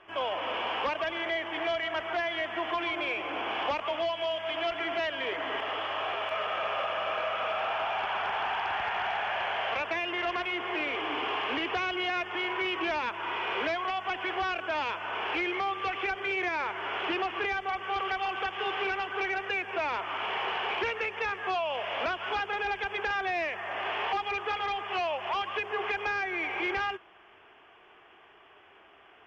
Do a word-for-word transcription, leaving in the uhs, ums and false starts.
Guardaline, signori Mazzei e Zuccolini. Quarto uomo, signor Griselli. Fratelli romanisti, l'Italia ci invidia, l'Europa ci guarda, il mondo ci ammira. Dimostriamo ancora una volta a tutti la nostra grandezza. Scende in campo la squadra della capitale, popolo giallo-rosso, oggi più che mai in alto.